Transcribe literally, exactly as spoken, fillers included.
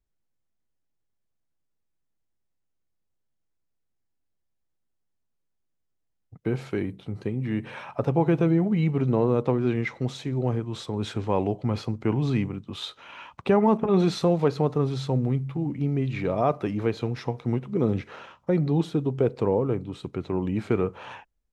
Perfeito, entendi. Até porque também o híbrido, né? Talvez a gente consiga uma redução desse valor começando pelos híbridos. Porque é uma transição, vai ser uma transição muito imediata e vai ser um choque muito grande. A indústria do petróleo, a indústria petrolífera,